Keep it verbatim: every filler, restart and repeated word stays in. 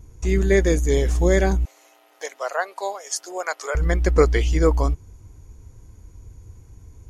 Visible desde fuera del barranco, estuvo naturalmente protegido con